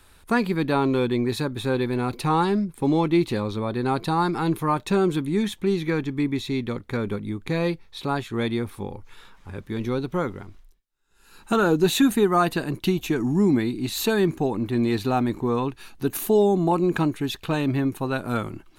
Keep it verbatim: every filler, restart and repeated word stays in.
Thank you for downloading this episode of In Our Time. For more details about In Our Time and for our terms of use, please go to bbc.co.uk slash radio 4. I hope you enjoy the programme. Hello, the Sufi writer and teacher Rumi is so important in the Islamic world that four modern countries claim him for their own.